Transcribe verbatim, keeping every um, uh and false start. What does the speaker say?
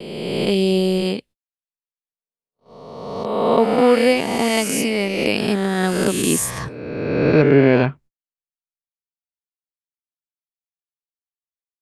eh, ocurre un accidente en la autopista.